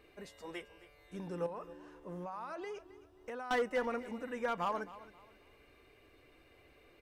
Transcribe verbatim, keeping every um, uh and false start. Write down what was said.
పరిస్తుంది. ఇందులో వాలి ఎలా అయితే మనం ఇంద్రుడిగా భావన